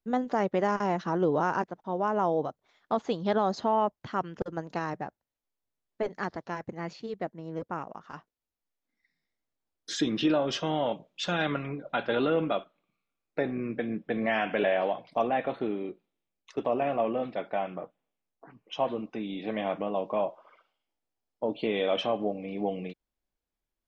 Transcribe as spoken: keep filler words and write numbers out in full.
มั่นใจไปได้ค่ะหรือว่าอาจจะเพราะว่าเราแบบเอาสิ่งที่เราชอบทำจนมันกลายแบบเป็นอาจจะกลายเป็นอาชีพแบบนี้หรือเปล่าอะคะสิ่งที่เราชอบใช่มันอาจจะเริ่มแบบเป็นเป็นเป็นงานไปแล้วอะตอนแรกก็คือคือตอนแรกเราเริ่มจากการแบบชอบดนตรีใช่ไหมครับแล้วเราก็โอเคเราชอบวงนี้วงนี้